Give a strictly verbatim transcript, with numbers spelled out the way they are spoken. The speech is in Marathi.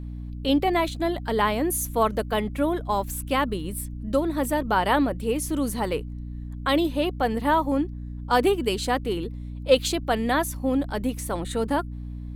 international alliance for the control of scabies दोन हजार बारा मध्ये सुरू झाले आणि हे पंधराहून अधिक देशातील एकशे पन्नास हून अधिक संशोधक